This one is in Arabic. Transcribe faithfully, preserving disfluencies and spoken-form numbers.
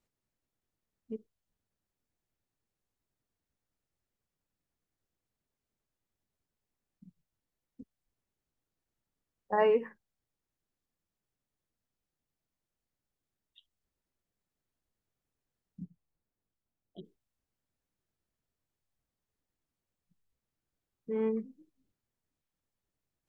ايوه. مم.